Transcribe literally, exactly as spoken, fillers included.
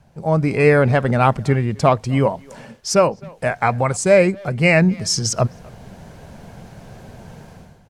on the air and having an opportunity to talk to you all. So I want to say, again, this is a